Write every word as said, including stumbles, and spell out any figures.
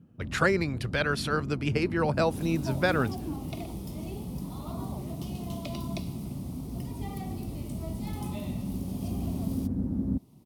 like training to better serve the behavioral health needs of veterans.